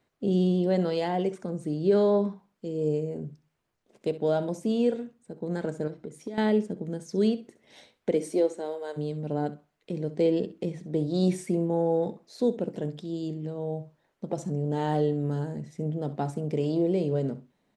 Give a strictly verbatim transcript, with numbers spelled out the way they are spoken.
Y bueno, ya Alex consiguió eh, que podamos ir, sacó una reserva especial, sacó una suite preciosa, oh, mami, en verdad. El hotel es bellísimo, súper tranquilo, no pasa ni un alma, se siente una paz increíble y bueno.